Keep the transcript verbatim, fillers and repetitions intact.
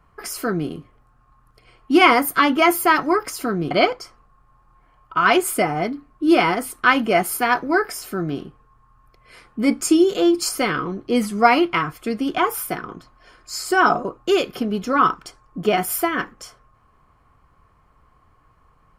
Works for me. Yes, I guess that works for me. Get it? I said, yes, I guess that works for me. The T H sound is right after the S sound, so it can be dropped. Guess that.